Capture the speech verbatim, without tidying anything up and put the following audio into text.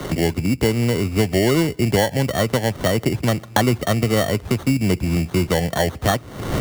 Ruhrgebiet, denn sowohl in Dortmund als auch auf Schalke ist man alles andere als zufrieden mit diesem Saisonauftakt.